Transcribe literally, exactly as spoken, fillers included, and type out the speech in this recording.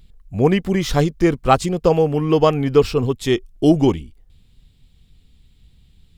মণিপুরী সাহিত্যের প্রাচীনতম মূল্যবান নিদর্শন হচ্ছে ঔগরি